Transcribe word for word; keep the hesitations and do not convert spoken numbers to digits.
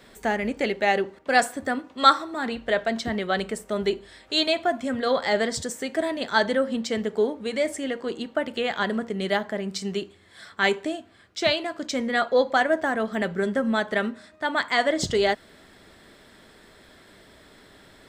స్తారని తెలిపారు. ప్రస్తుతం మహమ్మారి ప్రపంచాన్ని వణికిస్తోంది. ఈ నేపథ్యంలో ఎవరెస్ట్ శిఖరాన్ని అధిరోహించేందుకు విదేశీయులకు ఇప్పటికే అనుమతి నిరాకరించింది. అయితే చైనాకు చెందిన ఓ పర్వతారోహణ బృందం మాత్రం తమ ఎవరెస్ట్